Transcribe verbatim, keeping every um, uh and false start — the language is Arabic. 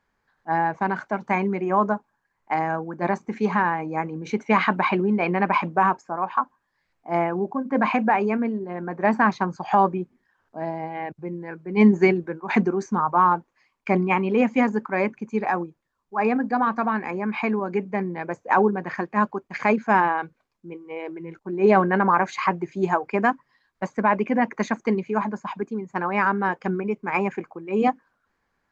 آه، فانا اخترت علم رياضه. آه، ودرست فيها، يعني مشيت فيها حبه حلوين لان انا بحبها بصراحه. آه، وكنت بحب ايام المدرسه عشان صحابي. آه، بن- بننزل بنروح الدروس مع بعض. كان يعني ليا فيها ذكريات كتير قوي. وايام الجامعه طبعا ايام حلوه جدا، بس اول ما دخلتها كنت خايفه من من الكليه، وان انا ما اعرفش حد فيها وكده. بس بعد كده اكتشفت ان في واحده صاحبتي من ثانويه عامه كملت معايا في الكليه.